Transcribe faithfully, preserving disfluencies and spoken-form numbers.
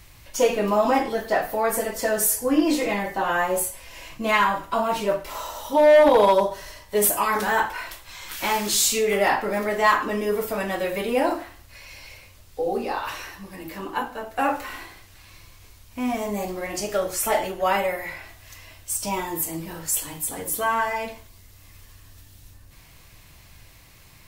Take a moment, lift up forward set of toes, squeeze your inner thighs. Now, I want you to pull this arm up and shoot it up. Remember that maneuver from another video? Oh yeah, we're gonna come up, up, up, and then we're gonna take a slightly wider stance and go slide, slide, slide.